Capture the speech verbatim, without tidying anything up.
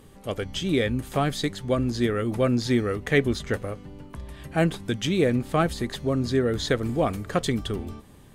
are the G N five six one zero one zero cable stripper and the G N five six one zero seven one cutting tool.